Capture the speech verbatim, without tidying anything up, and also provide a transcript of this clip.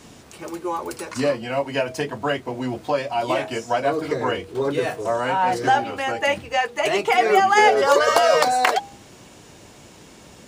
Can we go out with that song? Yeah, you know, we got to take a break, but we will play I Like yes. It right after okay. the break. Wonderful. Yes. All right. All right. Love you, man. Thank you, guys. Thank, Thank you, K B L A.